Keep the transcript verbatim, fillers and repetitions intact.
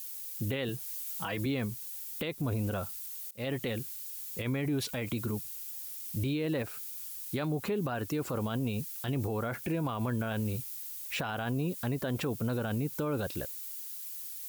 Del, I B M, take Mahindra, Airtel, एमेड्यूस I T group, D L F ह्या मुखेल भारतीय फर्मांनी आनी भोवराष्ट्रीय महामंडळांनी शारांनी आनी तांच्या उपनगरांनी तळ घातल्यात.